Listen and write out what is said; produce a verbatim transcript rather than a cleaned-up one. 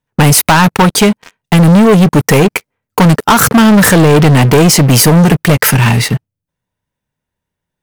mijn spaarpotje en een nieuwe hypotheek kon ik acht maanden geleden naar deze bijzondere plek verhuizen.